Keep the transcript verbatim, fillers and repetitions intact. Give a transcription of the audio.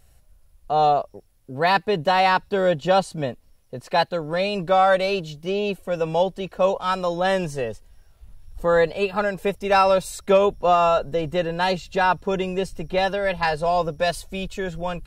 uh, rapid diopter adjustment. It's got the Rain Guard H D for the multi-coat on the lenses. For an eight hundred fifty dollar scope, uh, they did a nice job putting this together. It has all the best features one